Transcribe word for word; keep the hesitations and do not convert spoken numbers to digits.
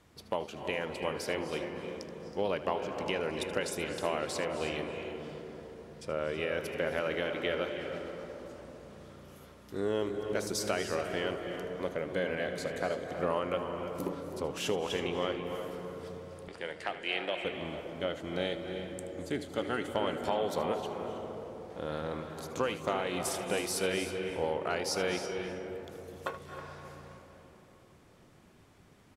This bolted down as one assembly. Well, they bolt it together and just press the entire assembly in. So yeah, that's about how they go together. Um, that's the stator I found. I'm not going to burn it out because I cut it with the grinder. It's all short anyway. I'm just going to cut the end off it and go from there. You see it's got very fine poles on it. Um, it's three phase D C or A C.